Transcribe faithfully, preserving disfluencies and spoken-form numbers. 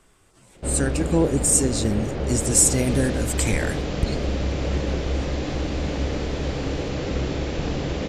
Surgical excision is the standard of care.